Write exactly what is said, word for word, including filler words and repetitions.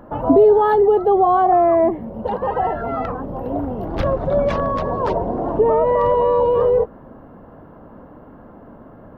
Be one with the water. Yay!